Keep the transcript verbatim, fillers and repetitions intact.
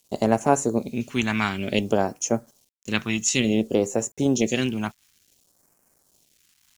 È la fase in cui la mano e il braccio della posizione di ripresa spinge creando una